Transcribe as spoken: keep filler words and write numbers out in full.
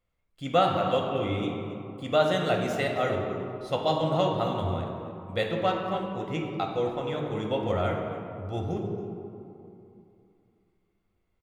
কিবা হাতত লৈয়েই কিবা যেন লাগিছে আৰু ছপা বন্ধাও ভাল নহয় বেটুপাতখন অধিক আকৰ্ষণীয় কৰিব পৰাৰ বহুত